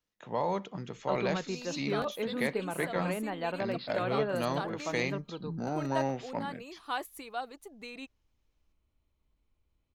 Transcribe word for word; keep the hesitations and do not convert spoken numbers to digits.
quote on the far left seems to get bigger and I heard now a faint moo moo from it.